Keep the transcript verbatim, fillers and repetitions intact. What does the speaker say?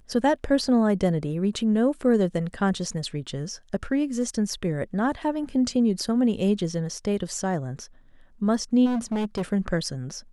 So that personal identity reaching no further than consciousness reaches, a pre-existent spirit not having continued so many ages in a state of silence, must needs make different persons,